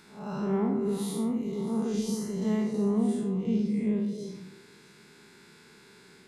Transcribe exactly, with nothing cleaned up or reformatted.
enregistré directement sur le véhicule.